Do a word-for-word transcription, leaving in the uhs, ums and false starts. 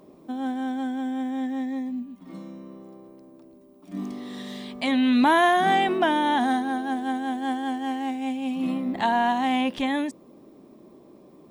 In my mind, I can